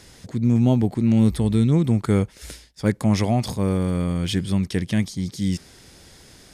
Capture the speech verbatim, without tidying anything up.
Beaucoup de mouvements, beaucoup de monde autour de nous. Donc, euh, c'est vrai que quand je rentre, euh, j'ai besoin de quelqu'un qui, qui,